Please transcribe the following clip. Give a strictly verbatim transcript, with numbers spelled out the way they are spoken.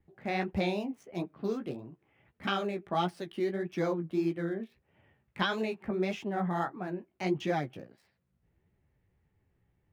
campaigns, including County Prosecutor Joe Deters, County Commissioner Hartman, and judges.